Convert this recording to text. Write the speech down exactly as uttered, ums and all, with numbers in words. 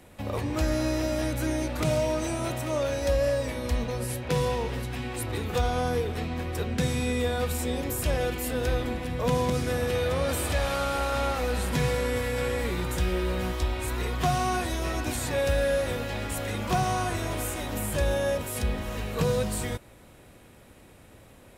ми тільки твоєю, Господь, співаю тобі я всім серцем, о неосяжний ти. Співаю душею, співаю всім серцем, хочу.